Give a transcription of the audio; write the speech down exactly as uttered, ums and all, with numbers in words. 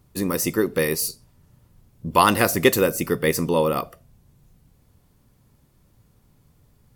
using my secret base. Bond has to get to that secret base and blow it up.